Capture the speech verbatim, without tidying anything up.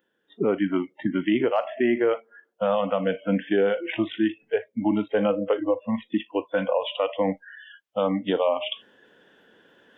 äh, diese, diese Wege, Radwege. Äh, und damit sind wir schlusslich, die besten Bundesländer sind bei über fünfzig Prozent Ausstattung ähm, ihrer